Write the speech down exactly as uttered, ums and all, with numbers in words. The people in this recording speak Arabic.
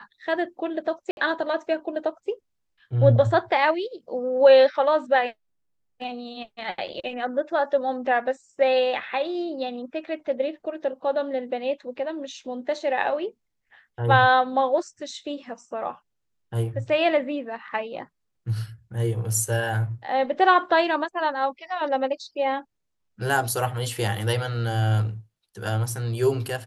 خدت كل طاقتي، انا طلعت فيها كل طاقتي مم. واتبسطت قوي وخلاص بقى. يعني يعني قضيت وقت ممتع. بس حقيقي يعني فكرة تدريب كرة القدم للبنات وكده مش منتشرة قوي، ايوه فما غصتش فيها الصراحة. ايوه بس هي لذيذة الحقيقة. ايوه بس آه، آه، بتلعب طايرة مثلا او كده ولا مالكش فيها؟ لا بصراحة ماليش فيها، يعني دايما آه، تبقى مثلا يوم كده